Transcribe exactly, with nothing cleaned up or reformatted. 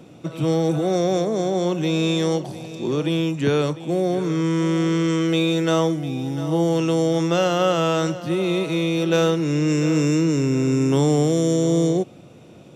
ليخرجكم من الظلمات إلى النور